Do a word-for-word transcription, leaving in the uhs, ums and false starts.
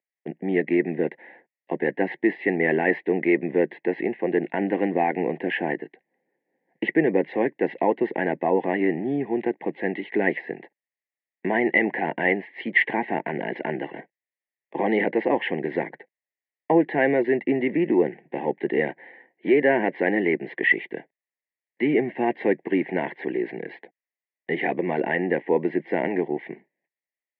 und mir geben wird, ob er das bisschen mehr Leistung geben wird, das ihn von den anderen Wagen unterscheidet. Ich bin überzeugt, dass Autos einer Baureihe nie hundertprozentig gleich sind. Mein M K eins zieht straffer an als andere. Ronny hat das auch schon gesagt. Oldtimer sind Individuen, behauptet er. Jeder hat seine Lebensgeschichte, die im Fahrzeugbrief nachzulesen ist. Ich habe mal einen der Vorbesitzer angerufen.